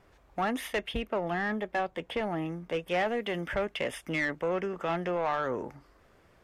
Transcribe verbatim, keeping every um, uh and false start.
Once the people learned about the killing, they gathered in protest near Bodu Gondoaru.